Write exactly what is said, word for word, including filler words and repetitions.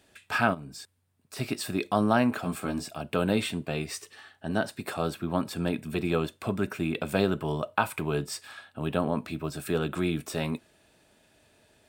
pounds. Tickets for the online conference are donation-based, and that's because we want to make the videos publicly available afterwards, and we don't want people to feel aggrieved saying,